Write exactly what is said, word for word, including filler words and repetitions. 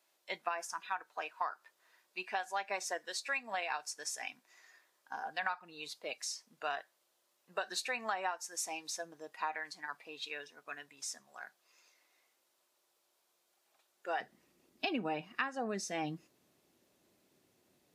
advice on how to play harp. Because, like I said, the string layout's the same. Uh, they're not going to use picks, but but the string layout's the same. Some of the patterns and arpeggios are going to be similar. But anyway, as I was saying,